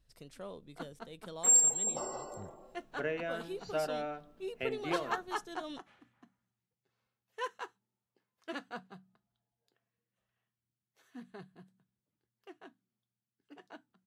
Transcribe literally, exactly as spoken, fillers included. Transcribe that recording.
control because they kill off so many of them. But he, put some, he pretty much harvested them.